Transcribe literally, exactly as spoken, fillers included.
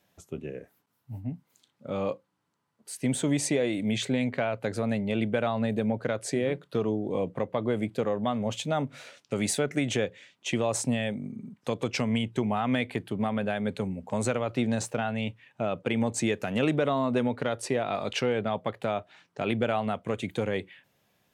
to deje. Uh-huh. Uh, s tým súvisí aj myšlienka tzv. Neliberálnej demokracie, ktorú uh, propaguje Viktor Orbán. Môžete nám to vysvetliť, že či vlastne toto, čo my tu máme, keď tu máme, dajme tomu, konzervatívne strany uh, pri moci, je tá neliberálna demokracia a čo je naopak tá, tá liberálna, proti ktorej